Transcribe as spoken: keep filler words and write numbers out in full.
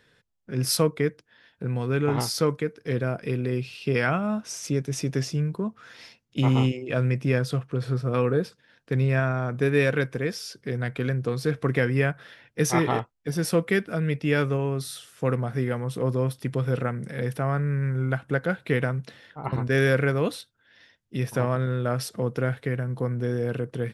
El socket, el modelo del Ajá, socket era L G A setecientos setenta y cinco ajá, y admitía esos procesadores. Tenía D D R tres en aquel entonces porque había ese, ajá, ese socket admitía dos formas, digamos, o dos tipos de RAM. Eh, Estaban las placas que eran con ajá, D D R dos y ajá. estaban las otras que eran con D D R tres.